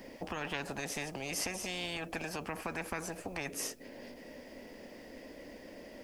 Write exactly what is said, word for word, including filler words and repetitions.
o projeto desses mísseis e utilizou para poder fazer foguetes.